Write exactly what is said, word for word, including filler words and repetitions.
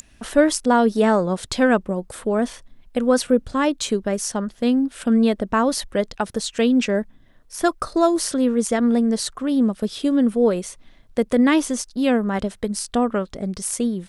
A first loud yell of terror broke forth. It was replied to by something from near the bowsprit of the stranger, so closely resembling the scream of a human voice that the nicest ear might have been startled and deceived.